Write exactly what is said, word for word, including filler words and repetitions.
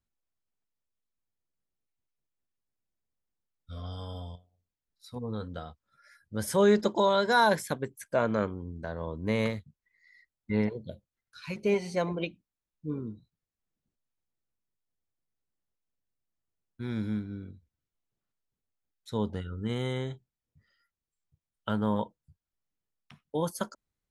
ああ、そうなんだ。まあ、そういうところが差別化なんだろうね。ね、なんか回転寿司あんまり、うん、うん、うん、うん。そうだよね。あの、大阪